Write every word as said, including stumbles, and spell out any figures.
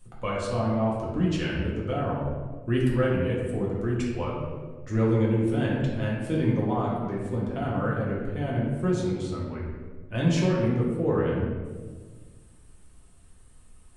by sawing off the breech end of the barrel, rethreading it for the breech plug, drilling a new vent, and fitting the lock with a flint hammer and a pan and frizzen assembly, and shortening the fore end